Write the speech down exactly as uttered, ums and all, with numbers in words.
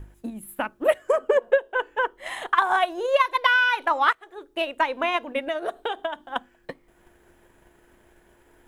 อีสัตว์เออเยี่ยก็ได้แต่ว่าคือเกรงใจแม่กูนิดนึง